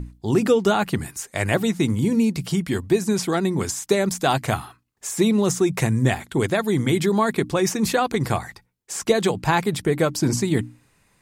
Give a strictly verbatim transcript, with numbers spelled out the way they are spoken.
legal documents, and everything you need to keep your business running with Stamps dot com. Seamlessly connect with every major marketplace and shopping cart. Schedule package pickups and see your